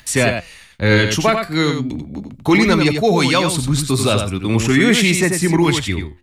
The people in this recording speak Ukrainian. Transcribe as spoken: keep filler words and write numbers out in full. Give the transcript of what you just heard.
Це е, чувак, е, колінам якого я особисто заздрю, тому що його шістдесят сім років.